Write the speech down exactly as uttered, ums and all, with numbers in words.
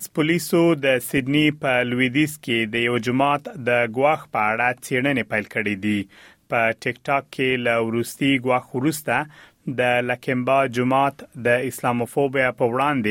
پولیسو د سیدنی په لویدیځ کې د یو جماعت د ګواښ په اړه څېړنې پیل کړې دي. په ټیک ټاک کې له وروستي ګواښ وروسته د لکمبا جماعت د اسلاموفوبیا په وړاندې